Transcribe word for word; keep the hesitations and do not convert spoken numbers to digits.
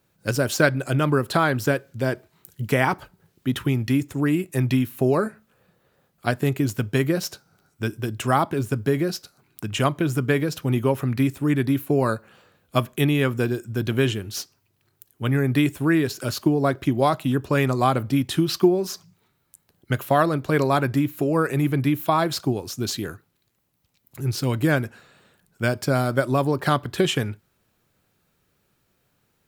as I've said a number of times, that that gap between D three and D four, I think, is the biggest. The, the drop is the biggest. The jump is the biggest when you go from D three to D four of any of the, the divisions. When you're in D three, a, a school like Pewaukee, you're playing a lot of D two schools. McFarland played a lot of D four and even D five schools this year. And so again, that uh, that level of competition